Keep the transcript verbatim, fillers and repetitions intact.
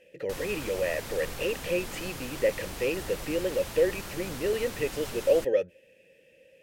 A radio ad for an eight K T V that conveys the feeling of thirty-three million pixels with over a